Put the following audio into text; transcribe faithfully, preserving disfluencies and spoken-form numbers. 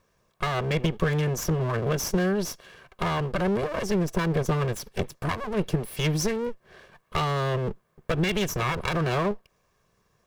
uh, maybe bring in some more listeners. Um, but I'm realizing as time goes on, it's it's probably confusing. Um, but maybe it's not. I don't know.